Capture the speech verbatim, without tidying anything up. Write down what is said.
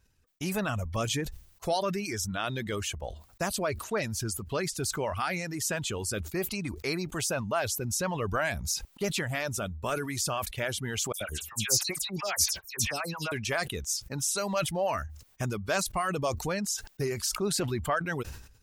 Even on a budget, quality is non-negotiable. That's why Quince is the place to score high-end essentials at fifty to eighty percent less than similar brands. Get your hands on buttery soft cashmere sweaters from just sixty bucks, Italian leather jackets, and so much more. And the best part about Quince, they exclusively partner with